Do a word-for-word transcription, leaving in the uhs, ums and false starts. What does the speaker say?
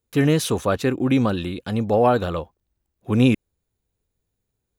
तिणें सोफाचेर उडी मारली आनी बोवाळ घालो, हुंदीर!